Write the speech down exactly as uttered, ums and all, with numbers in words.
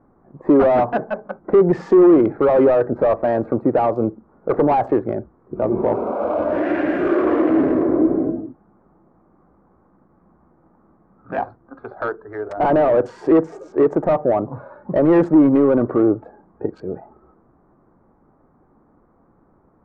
to uh, Pig Suey for all you Arkansas fans from two thousand or from last year's game, twenty twelve. Yeah, it just hurt to hear that. I know, it's it's it's a tough one. And here's the new and improved Pig Suey.